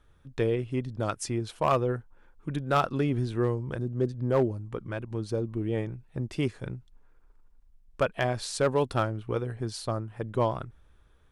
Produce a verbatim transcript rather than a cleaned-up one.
day he did not see his father, who did not leave his room and admitted no one but Mademoiselle Bourienne and Tikhon, but asked several times whether his son had gone.